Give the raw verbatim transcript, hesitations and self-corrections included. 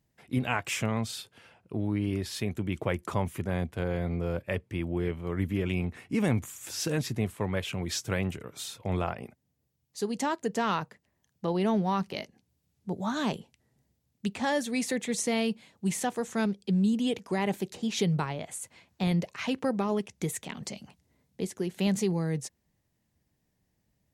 In actions, we seem to be quite confident and uh, happy with revealing even f- sensitive information with strangers online. So we talk the talk, but we don't walk it. But why? Because researchers say we suffer from immediate gratification bias and hyperbolic discounting. Basically, fancy words.